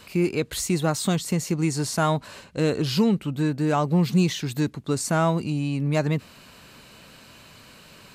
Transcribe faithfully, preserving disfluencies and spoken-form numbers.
que é preciso ações de sensibilização uh, junto de, de alguns nichos de população e, nomeadamente,